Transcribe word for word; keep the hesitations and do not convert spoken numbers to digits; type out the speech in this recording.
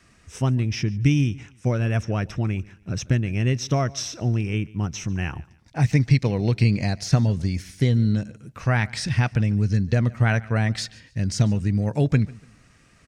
funding should be for that F Y twenty uh, spending. And it starts only eight months from now. I think people are looking at some of the thin cracks happening within Democratic ranks and some of the more open